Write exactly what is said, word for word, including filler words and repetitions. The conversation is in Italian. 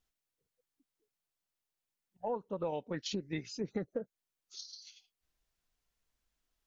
Molto dopo il C D, sì.